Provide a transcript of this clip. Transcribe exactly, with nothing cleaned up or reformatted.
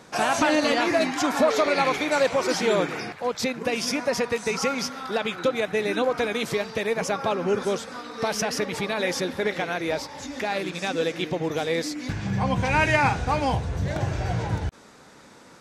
Se le mira, enchufó sobre la bocina de posesión. ochenta y siete a setenta y seis la victoria de Lenovo Tenerife ante Hereda San Pablo Burgos. Pasa a semifinales el C B Canarias. Cae eliminado el equipo burgalés. ¡Vamos Canarias! ¡Vamos!